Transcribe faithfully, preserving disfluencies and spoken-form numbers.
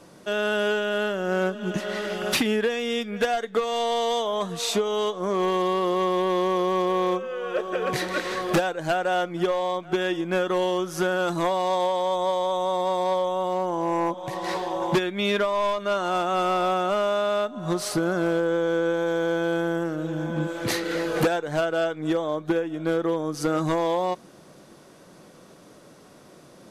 پیر این درگاه شد در حرم یا بین روزه ها بمیرانم حسین در حرم یا بین روزه ها